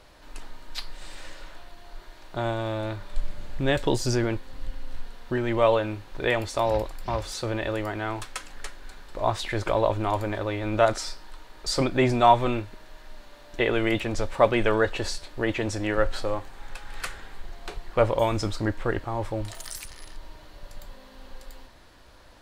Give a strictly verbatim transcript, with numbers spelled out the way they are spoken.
Uh, Naples is doing really well in the almost all of southern Italy right now, but Austria's got a lot of northern Italy, and that's some of these northern Italy regions are probably the richest regions in Europe, so whoever owns them is going to be pretty powerful.